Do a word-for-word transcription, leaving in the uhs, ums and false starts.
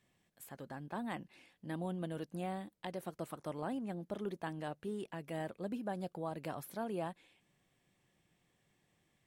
satu tantangan. Namun menurutnya ada faktor-faktor lain yang perlu ditanggapi agar lebih banyak warga Australia